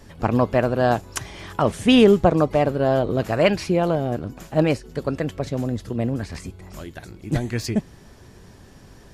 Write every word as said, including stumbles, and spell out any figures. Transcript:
per no perdre el fil, per no perdre la cadència. La... A més, que quan tens passió amb un instrument ho necessites. Oh, i tant, i tant que sí.